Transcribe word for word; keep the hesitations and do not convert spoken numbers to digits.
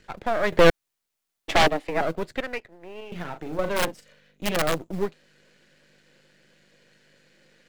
that part right there, try to figure out, like, what's going to make me happy, whether it's, you know, we're